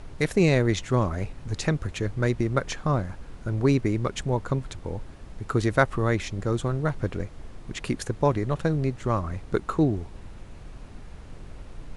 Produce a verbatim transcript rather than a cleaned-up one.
If the air is dry, the temperature may be much higher and we be much more comfortable because evaporation goes on rapidly, which keeps the body not only dry but cool.